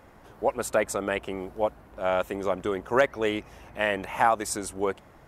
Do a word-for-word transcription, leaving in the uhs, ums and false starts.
what mistakes I'm making, what uh, things I'm doing correctly, and how this is working.